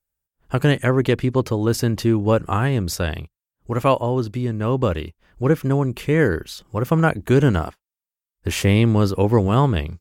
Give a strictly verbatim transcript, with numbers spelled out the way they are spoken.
How can I ever get people to listen to what I am saying? What if I'll always be a nobody? What if no one cares? What if I'm not good enough? The shame was overwhelming.